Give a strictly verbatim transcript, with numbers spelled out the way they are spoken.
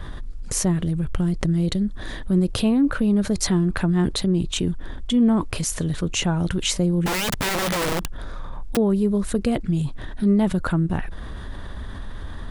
"Sadly," replied the maiden, "when the king and queen of the town come out to meet you, do not kiss the little child, which they will leave by the Lord, or you will forget me and never come back."